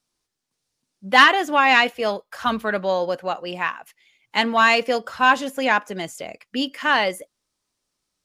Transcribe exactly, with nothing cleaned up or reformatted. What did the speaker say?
that is why I feel comfortable with what we have and why I feel cautiously optimistic, because